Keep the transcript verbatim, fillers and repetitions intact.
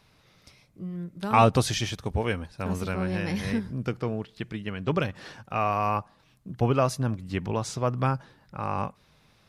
Mm, veľmi... Ale to si ešte všetko povieme, samozrejme. Povieme. Hej, hej. To k tomu určite prídeme. Dobre, a povedala si nám, kde bola svadba a